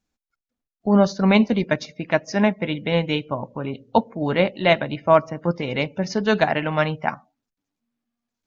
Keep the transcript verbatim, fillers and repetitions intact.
Uno strumento di pacificazione per il bene dei popoli, oppure leva di forza e potere per soggiogare l'umanità.